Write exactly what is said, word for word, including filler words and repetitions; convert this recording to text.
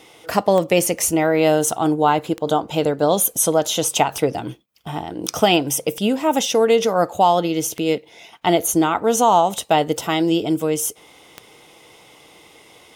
A couple of basic scenarios on why people don't pay their bills. So let's just chat through them. Um, claims. If you have a shortage or a quality dispute and it's not resolved by the time the invoice